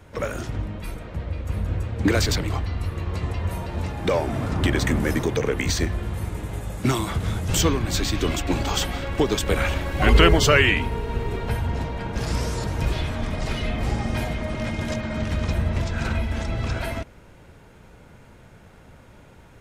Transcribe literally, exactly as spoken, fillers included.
Gracias, amigo. Dom, ¿quieres que un médico te revise? No, solo necesito unos puntos. Puedo esperar. Entremos ahí.